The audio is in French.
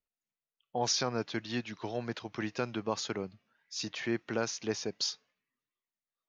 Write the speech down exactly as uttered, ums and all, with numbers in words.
Ancien atelier du Grand Metropolitan de Barcelone, situé place Lesseps.